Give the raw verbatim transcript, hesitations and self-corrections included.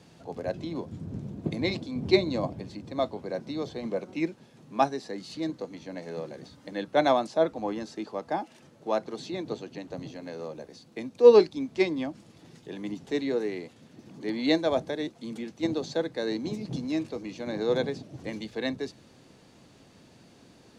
cooperativo. En el quinquenio, el sistema cooperativo se va a invertir más de seiscientos millones de dólares. En el plan Avanzar, como bien se dijo acá, cuatrocientos ochenta millones de dólares. En todo el quinquenio, el Ministerio de, de Vivienda va a estar invirtiendo cerca de mil quinientos millones de dólares en diferentes